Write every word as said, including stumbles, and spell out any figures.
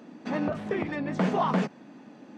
and the feeling is fucked.